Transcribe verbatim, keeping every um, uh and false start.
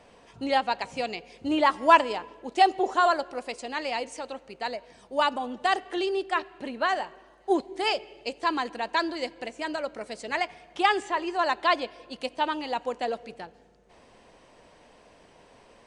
ni las vacaciones, ni las guardias. Usted ha empujado a los profesionales a irse a otros hospitales o a montar clínicas privadas. Usted está maltratando y despreciando a los profesionales que han salido a la calle y que estaban en la puerta del hospital.